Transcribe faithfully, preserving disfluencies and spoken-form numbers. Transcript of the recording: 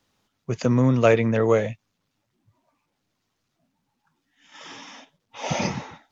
with the moon lighting their way.